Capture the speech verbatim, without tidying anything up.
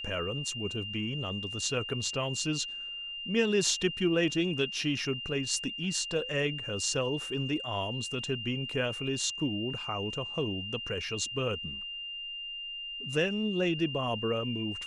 parents would have been under the circumstances, merely stipulating that she should place the Easter egg herself in the arms that had been carefully schooled how to hold the precious burden. Then Lady Barbara moved